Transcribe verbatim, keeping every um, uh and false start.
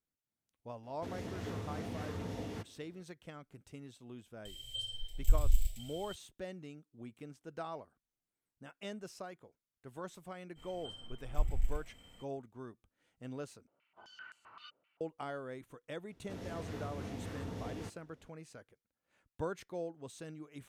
while lawmakers are high-fiving, your savings account continues to lose value because more spending weakens the dollar. Now end the cycle. Diversify into gold with the help of Birch Gold Group. And listen, Gold I R A, for every ten thousand dollars you spend by December twenty-second, Birch Gold will send you a